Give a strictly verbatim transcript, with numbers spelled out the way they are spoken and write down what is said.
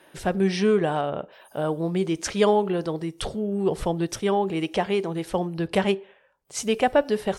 Le fameux jeu là euh, où on met des triangles dans des trous en forme de triangle et des carrés dans des formes de carrés. S'il est capable de faire